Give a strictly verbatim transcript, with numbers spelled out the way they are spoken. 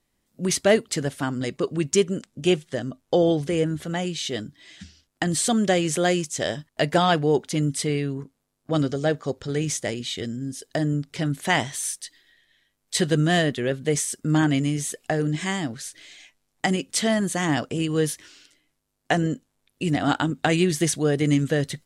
we spoke to the family, but we didn't give them all the information. And some days later, a guy walked into one of the local police stations and confessed to the murder of this man in his own house. And it turns out he was, and, you know, I, I use this word in inverted